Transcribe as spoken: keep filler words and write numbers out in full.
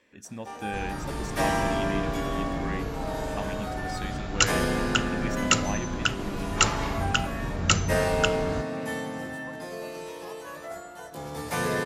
It's not the it's not the start of E V W E three coming into the season where, at least in my opinion,